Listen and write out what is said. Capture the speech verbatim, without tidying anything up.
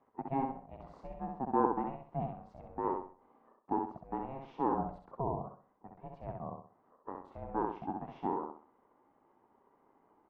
Again, you can see this about many things in men, but many a shell is poor and pitiable, and too much of the shell